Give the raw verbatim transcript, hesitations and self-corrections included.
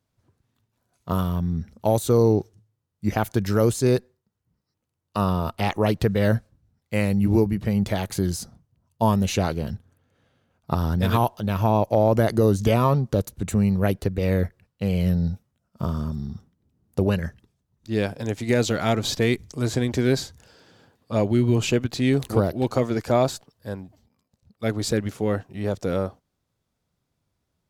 Um, also, you have to dross it uh, at right to bear, and you will be paying taxes on the shotgun. Uh, now, how, now how all that goes down, that's between right to bear and um, the winner. Yeah, and if you guys are out of state listening to this, uh, we will ship it to you. Correct. We'll, we'll cover the cost, and like we said before, you have to uh,